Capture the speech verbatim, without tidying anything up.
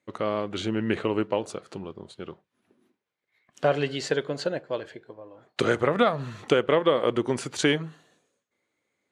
A držím mi Michalovi palce v tomhletom směru. Pár lidí se dokonce nekvalifikovalo. To je pravda, to je pravda. A dokonce tři.